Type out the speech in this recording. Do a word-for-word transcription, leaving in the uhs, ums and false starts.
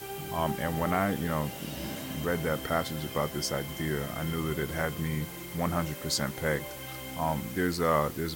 Um, and when I, you know, read that passage about this idea, I knew that it had me one hundred percent pegged. Um, there's a there's